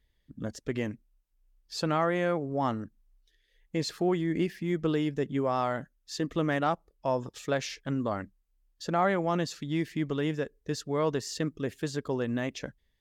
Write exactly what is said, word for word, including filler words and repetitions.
Let's begin. Scenario one is for you if you believe that you are simply made up of flesh and bone. Scenario one is for you if you believe that this world is simply physical in nature.